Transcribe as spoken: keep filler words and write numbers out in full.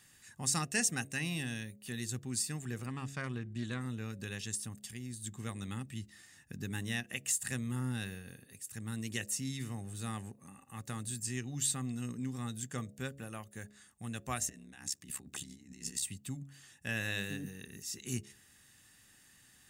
On sentait ce matin euh, que les oppositions voulaient vraiment faire le bilan là, de la gestion de crise du gouvernement, puis euh, de manière extrêmement, euh, extrêmement négative. On vous a en, entendu dire où sommes-nous rendus comme peuple alors qu'on n'a pas assez de masques, puis il faut plier des essuie-tout. Euh, mmh. Et